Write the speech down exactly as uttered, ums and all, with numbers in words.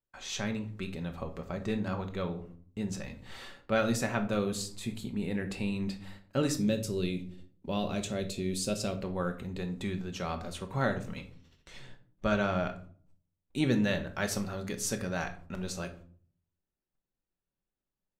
a shining beacon of hope. If I didn't, I would go insane. But at least I have those to keep me entertained, at least mentally, while I try to suss out the work and then do the job that's required of me. But uh, even then, I sometimes get sick of that. And I'm just like,